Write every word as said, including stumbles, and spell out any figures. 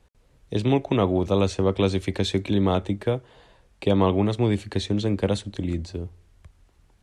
És molt coneguda la seva classificació climàtica que amb algunes modificacions encara s'utilitza.